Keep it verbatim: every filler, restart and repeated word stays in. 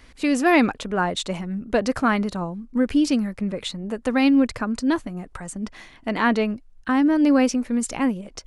She was very much obliged to him, but declined it all, repeating her conviction that the rain would come to nothing at present, and adding, "I am only waiting for Mister Elliot."